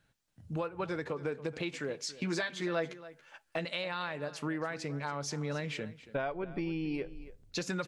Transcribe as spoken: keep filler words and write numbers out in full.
what what do they call the the Patriots? He was actually like an A I that's rewriting our simulation. That would be just in the